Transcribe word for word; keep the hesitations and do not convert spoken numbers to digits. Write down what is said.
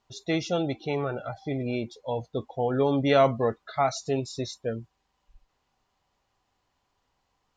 The station became an affiliate of the Columbia Broadcasting System.